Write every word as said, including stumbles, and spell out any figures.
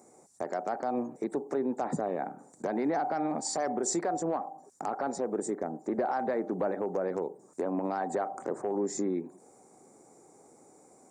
Saya katakan itu perintah saya. Dan ini akan saya bersihkan semua. Akan saya bersihkan. Tidak ada itu baleho-baleho yang mengajak revolusi.